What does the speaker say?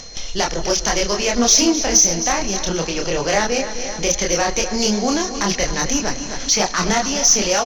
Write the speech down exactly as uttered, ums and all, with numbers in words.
La propuesta del Gobierno sin presentar, y esto es lo que yo creo grave de este debate, ninguna alternativa. O sea, a nadie se le ha